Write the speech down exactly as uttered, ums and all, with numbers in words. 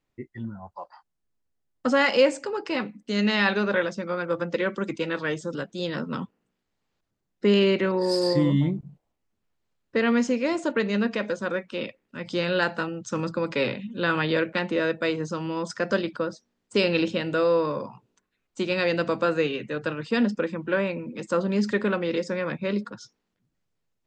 el nuevo papa. O sea, es como que tiene algo de relación con el papa anterior porque tiene raíces latinas, ¿no? Pero, Sí, pero me sigue sorprendiendo que a pesar de que aquí en LATAM somos como que la mayor cantidad de países somos católicos, siguen eligiendo, siguen habiendo papas de, de otras regiones. Por ejemplo, en Estados Unidos creo que la mayoría son evangélicos.